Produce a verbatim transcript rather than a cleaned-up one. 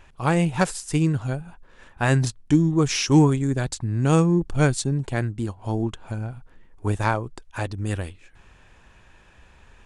I have seen her, and do assure you that no person can behold her without admiration.